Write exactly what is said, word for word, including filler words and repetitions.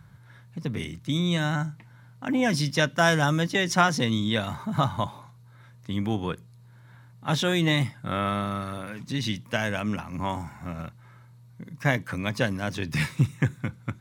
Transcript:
迄都袂甜啊！啊，你若是食台南的这炒鳝鱼啊，哈哈，甜不不啊，所以呢，呃，这是台南人吼，呃，较会囥啊，遮尔啊侪甜。